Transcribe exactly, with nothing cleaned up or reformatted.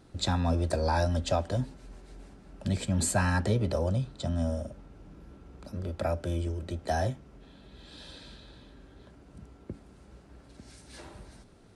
chăm mọi việc tận lại người chọc đó nếu nhung xa thế bị đổ ní chẳng làm việc bảo vệ dù đi tới